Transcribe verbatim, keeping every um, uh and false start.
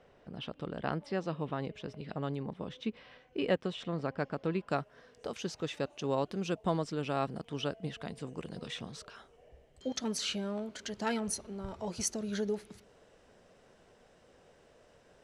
Nasza tolerancja, zachowanie przez nich anonimowości i etos Ślązaka katolika. To wszystko świadczyło o tym, że pomoc leżała w naturze mieszkańców Górnego Śląska. Ucząc się, czy czytając no, o historii Żydów